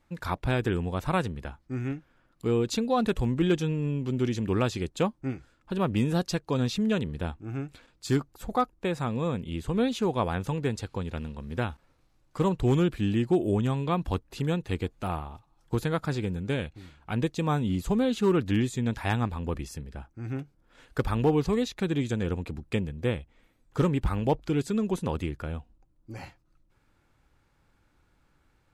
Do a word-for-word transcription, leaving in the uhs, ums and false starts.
갚아야 될 의무가 사라집니다. 음흠. 그 친구한테 돈 빌려준 분들이 좀 놀라시겠죠? 음. 하지만 민사채권은 십 년입니다. 음흠. 즉 소각 대상은 이 소멸시효가 완성된 채권이라는 겁니다. 그럼 돈을 빌리고 오 년간 버티면 되겠다고 생각하시겠는데 음. 안 됐지만 이 소멸시효를 늘릴 수 있는 다양한 방법이 있습니다. 음흠. 그 방법을 소개시켜드리기 전에 여러분께 묻겠는데 그럼 이 방법들을 쓰는 곳은 어디일까요? 네.